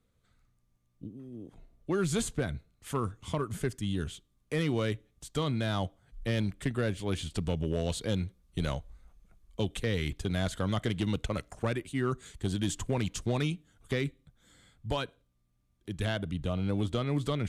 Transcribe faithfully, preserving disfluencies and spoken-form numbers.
Where's this been for one hundred fifty years? Anyway, it's done now, and congratulations to Bubba Wallace, and, you know, okay to NASCAR. I'm not going to give him a ton of credit here because it is twenty twenty, okay? But it had to be done, and it was done, and it was done in